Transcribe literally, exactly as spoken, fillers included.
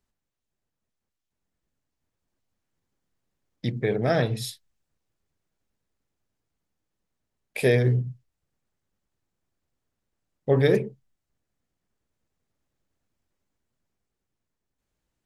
Hyper nice. ¿Qué? ¿Por qué?